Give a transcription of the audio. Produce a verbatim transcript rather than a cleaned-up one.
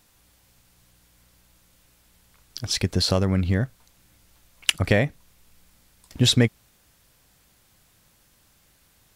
Let's get this other one here. Okay. Just make